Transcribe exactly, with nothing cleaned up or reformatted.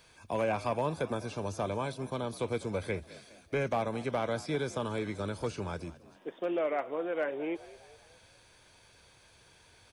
آقای اخوان خدمت شما سلام عرض می‌کنم، صبحتون بخیر. به برنامه بررسی رسانه‌های بیگانه خوش اومدید. بسم الله الرحمن الرحیم.